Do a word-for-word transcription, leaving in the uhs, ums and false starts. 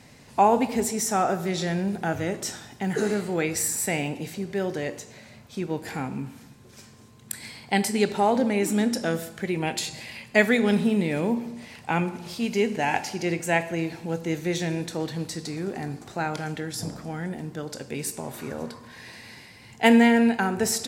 all because he saw a vision of it and heard a voice saying, "If you build it, he will come." And to the appalled amazement of pretty much everyone he knew, um, he did that. He did exactly what the vision told him to do and plowed under some corn and built a baseball field. And then um, the story